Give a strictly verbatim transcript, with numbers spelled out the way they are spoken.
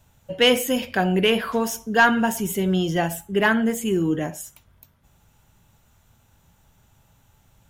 Peces, cangrejos, gambas y semillas, grandes y duras.